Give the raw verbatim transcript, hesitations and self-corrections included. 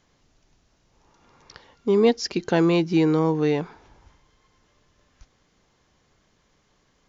немецкие комедии новые